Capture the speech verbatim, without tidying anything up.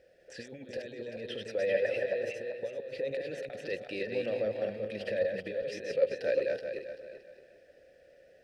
Zur Jugendbeteiligung jetzt schon zwei Jahre her. Wir wollen auch ein kleines Update geben und auch ein paar Möglichkeiten, wie man sich selber beteiligt.